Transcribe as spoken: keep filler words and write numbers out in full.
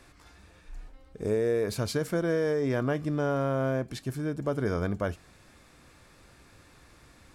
Ε, σας έφερε η ανάγκη να επισκεφτείτε την πατρίδα, δεν υπάρχει?